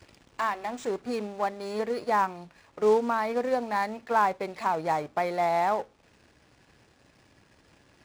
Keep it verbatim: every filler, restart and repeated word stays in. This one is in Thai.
อ่านหนังสือพิมพ์วันนี้หรือยังรู้ไหมเรื่องนั้นกลายเป็นข่าวใหญ่ไปแล้ว